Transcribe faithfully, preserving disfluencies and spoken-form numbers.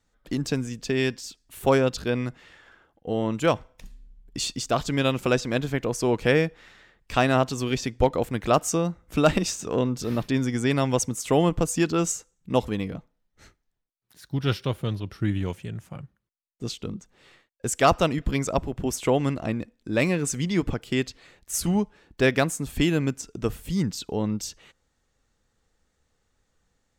Intensität, Feuer drin. Und ja, ich, ich dachte mir dann vielleicht im Endeffekt auch so, okay, keiner hatte so richtig Bock auf eine Glatze vielleicht. Und nachdem sie gesehen haben, was mit Strowman passiert ist, noch weniger. Das ist guter Stoff für unsere Preview auf jeden Fall. Das stimmt. Es gab dann übrigens, apropos Strowman, ein längeres Videopaket zu der ganzen Fehde mit The Fiend. Und